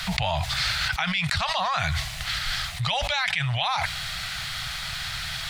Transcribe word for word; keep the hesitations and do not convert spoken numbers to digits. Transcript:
football. I mean, come on. Go back and watch.